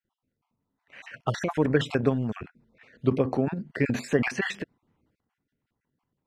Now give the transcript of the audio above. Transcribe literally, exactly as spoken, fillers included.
Așa vorbește Domnul, după cum, când se găsește